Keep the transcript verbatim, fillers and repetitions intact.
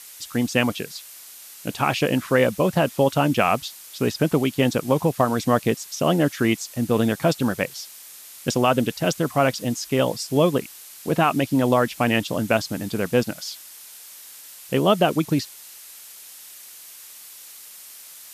cream sandwiches. Natasha and Freya both had full-time jobs, so they spent the weekends at local farmers markets selling their treats and building their customer base. This allowed them to test their products and scale slowly without making a large financial investment into their business. They loved that weekly